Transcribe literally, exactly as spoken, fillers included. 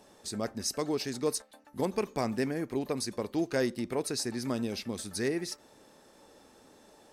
Esam atnesis pagošais gads, gan par pandēmiju, protams, ir par to, kā itī procesi ir izmainījuši mūsu dzēvis.